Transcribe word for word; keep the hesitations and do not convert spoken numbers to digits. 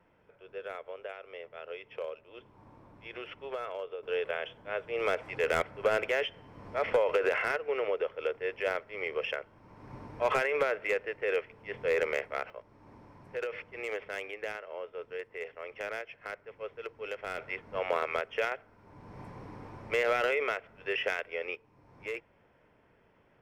حدود روان در محورهای چالوس، دیروزکو و آزادراه رشت از این مسیر رفت و برگشت و فاقد هر گونه مداخلات جوی می باشند. آخرین وضعیت ترافیکی سایر محورها: ترافیک نیمه سنگین در آزادراه تهران کرج، حد فاصل پل فردیس تا محمدشهر، محورهای مسدود شهریانی یک